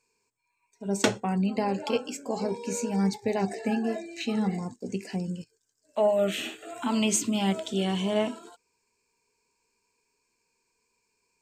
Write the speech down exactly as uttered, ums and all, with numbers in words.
थोड़ा सा पानी डाल के इसको हल्की सी आंच पे रख देंगे, फिर हम आपको दिखाएंगे। और हमने इसमें ऐड किया है